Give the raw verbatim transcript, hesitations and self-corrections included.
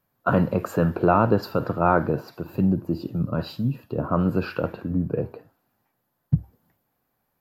Ein Exemplar des Vertrages befindet sich im Archiv der Hansestadt Lübeck.